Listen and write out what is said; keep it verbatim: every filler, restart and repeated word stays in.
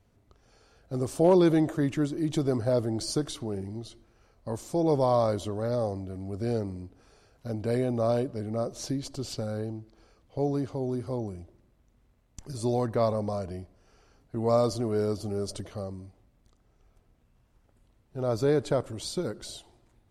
And the four living creatures, each of them having six wings, are full of eyes around and within, and day and night they do not cease to say, Holy, holy, holy is the Lord God Almighty, who was and who is and is to come. In Isaiah chapter six,